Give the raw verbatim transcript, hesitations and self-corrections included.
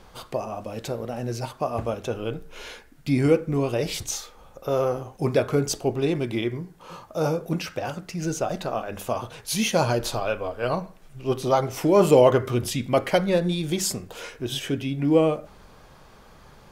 Sachbearbeiter oder eine Sachbearbeiterin, die hört nur rechts äh, und da könnte es Probleme geben äh, und sperrt diese Seite einfach, sicherheitshalber, ja, sozusagen Vorsorgeprinzip. Man kann ja nie wissen. Es ist für die nur